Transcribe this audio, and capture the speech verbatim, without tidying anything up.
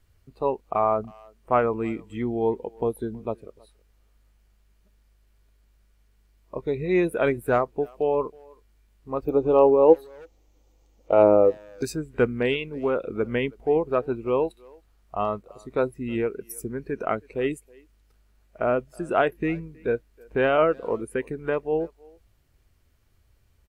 and finally dual opposing laterals. Okay, here is an example for multilateral welds. Uh, this is the main well, the main port that is drilled, and as you can see here, it's cemented and cased. Uh, this is, I think, the third or the second level